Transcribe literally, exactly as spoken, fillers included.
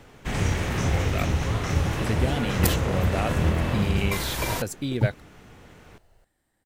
Ez egy á négyes oldal, és az évek